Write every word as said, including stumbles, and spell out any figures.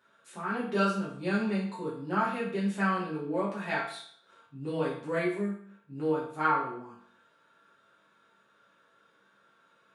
Find a dozen of young men could not have been found in the world, perhaps, nor a braver, nor a viler one.